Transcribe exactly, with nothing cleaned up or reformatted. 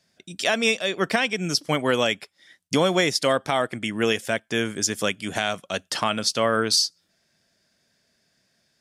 I mean, we're kind of getting to this point where like the only way star power can be really effective is if like you have a ton of stars.